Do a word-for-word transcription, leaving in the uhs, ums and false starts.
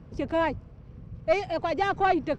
Chekaj. Eh, kwa jako ite